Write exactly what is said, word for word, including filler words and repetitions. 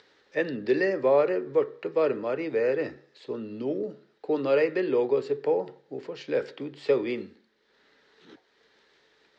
Endelig var det blitt varmere i været, så nå kunne de belage seg på å få slept ut sauene.